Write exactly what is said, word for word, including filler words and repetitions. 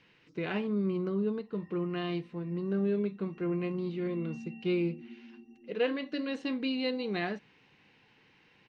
de, ay, mi novio me compró un iPhone, mi novio me compró un anillo de no sé qué. Realmente no es envidia ni nada,